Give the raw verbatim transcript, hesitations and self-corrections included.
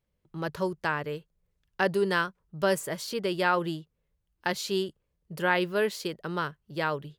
ꯃꯊꯧ ꯇꯥꯔꯦ, ꯑꯗꯨꯅ ꯕꯁ ꯑꯁꯤꯗ ꯌꯥꯎꯔꯤ ꯑꯁꯤ ꯗ꯭ꯔꯥꯏꯕꯔ ꯁꯤꯠ ꯑꯃ ꯌꯥꯎꯔꯤ꯫